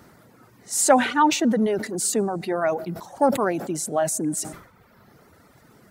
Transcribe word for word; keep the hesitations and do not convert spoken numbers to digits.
So how should the new Consumer Bureau incorporate these lessons